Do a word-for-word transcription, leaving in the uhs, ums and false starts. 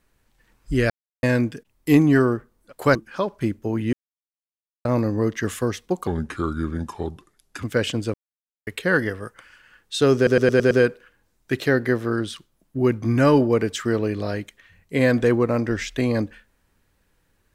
Yeah. And in your quest to help people, you down and wrote your first book on caregiving called Confessions of a Caregiver, so that, that, that, that the caregivers would know what it's really like and they would understand